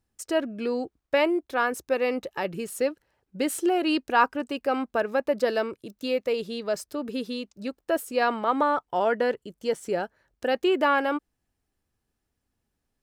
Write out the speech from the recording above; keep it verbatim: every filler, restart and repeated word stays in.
mister glue pen transparent adhesive, Bisleri प्राकृतिकं पर्वतजलम् इत्येतैः वस्तुभिः युक्तस्य मम आर्डर् इत्यस्य प्रतिदानं